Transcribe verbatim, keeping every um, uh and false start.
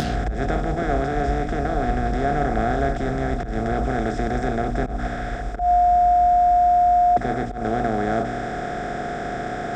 Eso tampoco digamos es así de que no, en un día normal aquí en mi habitación voy a poner los Tigres del Norte, no. Que cuando bueno voy a